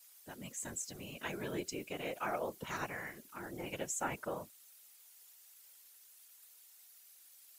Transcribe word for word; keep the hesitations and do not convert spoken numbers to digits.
That makes sense to me. I really do get it. Our old pattern, our negative cycle.